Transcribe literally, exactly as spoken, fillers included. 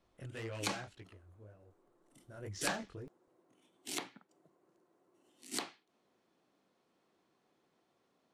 And they all laughed again. Well, not exactly.